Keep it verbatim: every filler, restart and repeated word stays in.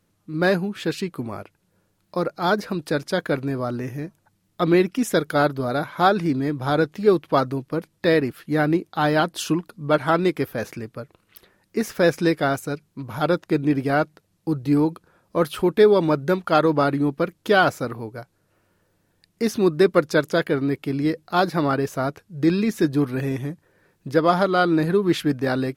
मैं हूं शशि कुमार और आज हम चर्चा करने वाले हैं अमेरिकी सरकार द्वारा हाल ही में भारतीय उत्पादों पर टैरिफ यानी आयात शुल्क बढ़ाने के फैसले पर। इस फैसले का असर भारत के निर्यात, उद्योग और छोटे व मध्यम कारोबारियों पर क्या असर होगा, इस मुद्दे पर चर्चा करने के लिए आज हमारे साथ दिल्ली से जुड़ रहे हैं जवाहरलाल नेहरू विश्वविद्यालय